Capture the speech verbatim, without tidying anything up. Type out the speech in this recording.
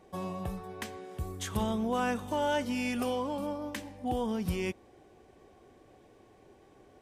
窗外花一落，我也